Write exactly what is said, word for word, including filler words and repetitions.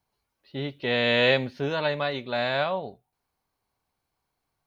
พี่เกมซื้ออะไรมาอีกแล้ว